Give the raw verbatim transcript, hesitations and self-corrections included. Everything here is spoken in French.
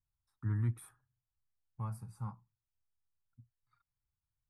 Le luxe. Ouais, c'est ça.